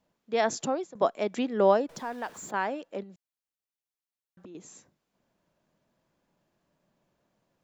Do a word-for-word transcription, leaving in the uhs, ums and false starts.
There are stories about Adrin Loi, Tan Lark Sye and Bees.